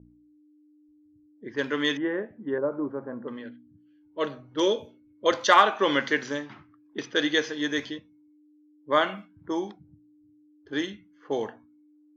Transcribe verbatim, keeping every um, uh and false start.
एक सेंट्रोमियर ये है, ये रहा दूसरा सेंट्रोमियर, और दो और चार क्रोमेटिड्स हैं इस तरीके से। ये देखिए वन टू थ्री फोर,